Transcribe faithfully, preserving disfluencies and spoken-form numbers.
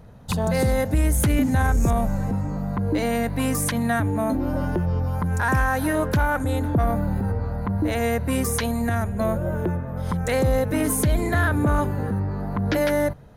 Baby cinnamon, baby cinnamon, are you coming home? Baby cinnamon, baby cinnamon, baby.